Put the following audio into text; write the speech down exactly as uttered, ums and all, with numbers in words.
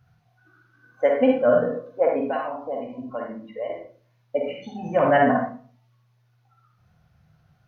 Cette méthode, qui a des parentés avec l'école mutuelle, est utilisée en Allemagne.